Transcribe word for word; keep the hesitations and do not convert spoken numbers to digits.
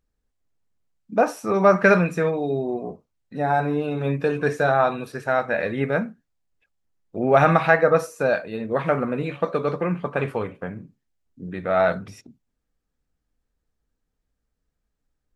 بس وبعد كده بنسيبه يعني من تلت ساعة لنص ساعة تقريبا. وأهم حاجة بس يعني واحنا لما نيجي نحط البيضة كله نحط عليه فويل، فاهم؟ بيبقى بيس-